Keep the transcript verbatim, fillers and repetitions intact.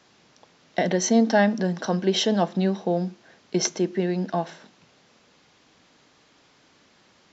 at the same time the completion of new homes is tapering off